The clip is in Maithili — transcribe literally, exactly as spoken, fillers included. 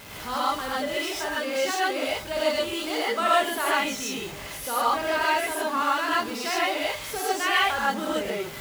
हम अंतरिक्ष अन्वेषण में प्रगति लेल बड़ उत्साहित छी। सब प्रकारक संभावना विषय में सोचनाइ अद्भुत अछि।